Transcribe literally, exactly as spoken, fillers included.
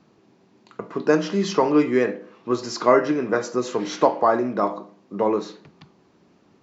A potentially stronger yuan was discouraging investors from stockpiling do- dollars